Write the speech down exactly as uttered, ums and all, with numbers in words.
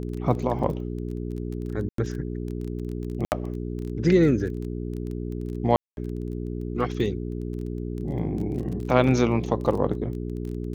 هطلع حاضر. هتمسك؟ لا. تيجي ننزل. موافق. نروح فين؟ مم، تعال ننزل ونفكر بعد كده.